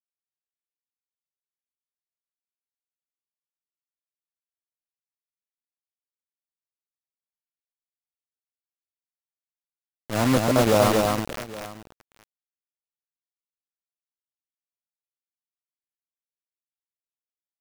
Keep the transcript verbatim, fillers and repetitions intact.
يا عم تعال يا عم